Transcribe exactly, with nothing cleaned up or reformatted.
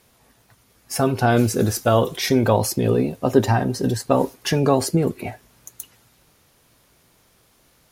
Sometimes it is spelled Chingalsmealy, other times it is spelled Chingalsmealy.